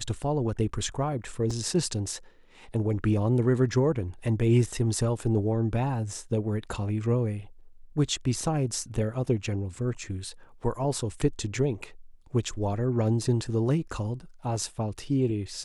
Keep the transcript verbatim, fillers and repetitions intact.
to follow what they prescribed for his assistance, and went beyond the river Jordan, and bathed himself in the warm baths that were at Callirrhoe, which, besides their other general virtues, were also fit to drink, which water runs into the lake called Asphaltiris.